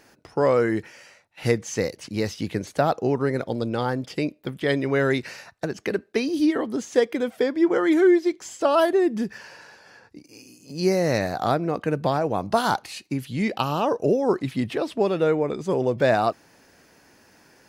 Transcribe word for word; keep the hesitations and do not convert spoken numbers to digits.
Pro headset. Yes, you can start ordering it on the nineteenth of January, and it's going to be here on the second of February. Who's excited? Yeah, I'm not going to buy one, but if you are, or if you just want to know what it's all about,